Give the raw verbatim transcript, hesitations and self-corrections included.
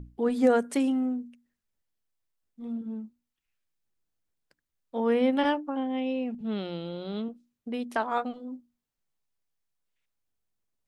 อุ้ยเยอะจริงอืมโอ้ยน่าไปหืมดีจัง